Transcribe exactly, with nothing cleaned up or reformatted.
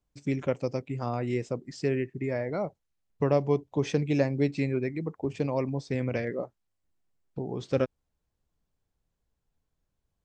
Feel करता था कि हाँ ये सब इससे रिलेटेड ही आएगा, थोड़ा बहुत क्वेश्चन की लैंग्वेज चेंज हो जाएगी बट क्वेश्चन ऑलमोस्ट सेम रहेगा। तो उस तरह